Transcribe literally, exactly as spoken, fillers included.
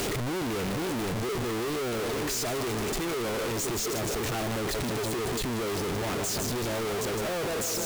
comedian. The, the real exciting material is the stuff that kind of makes people feel two ways at once. You know, it's like, oh, that's